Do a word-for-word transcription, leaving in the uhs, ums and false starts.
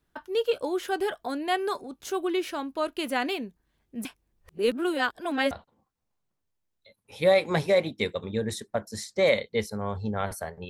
আপনি কি ঔষধের অন্যান্য উৎসগুলি সম্পর্কে জানেন? যে-日帰日帰りっていうか、夜出発して、で、その日の朝に